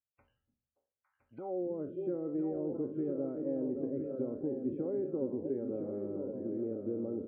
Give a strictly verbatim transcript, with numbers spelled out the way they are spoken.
Då kör vi A K Fredag en lite extra avsnitt. Vi kör ju ett A K Fredag med Magnus